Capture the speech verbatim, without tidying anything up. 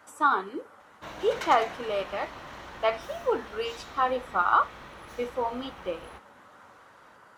Sun, he calculated that he would reach Harifa before midday.